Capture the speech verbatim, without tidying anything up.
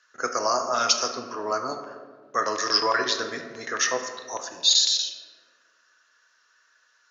El català ha estat un problema per als usuaris de Microsoft Office.